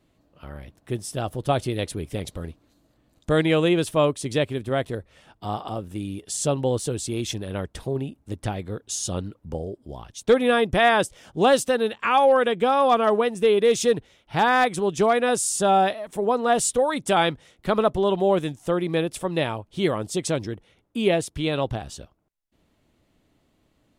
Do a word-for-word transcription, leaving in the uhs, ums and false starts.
All right. Good stuff. We'll talk to you next week. Thanks, Bernie. Bernie Olivas, folks, Executive Director uh, of the Sun Bowl Association and our Tony the Tiger Sun Bowl Watch. thirty-nine past, less than an hour to go on our Wednesday edition. Hags will join us uh, for one last story time coming up a little more than thirty minutes from now here on six hundred E S P N El Paso.